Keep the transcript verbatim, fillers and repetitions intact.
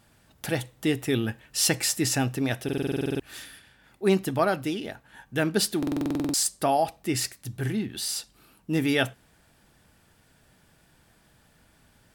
trettio till sextio centimeter. Och inte bara det, den bestod av statiskt brus. Ni vet,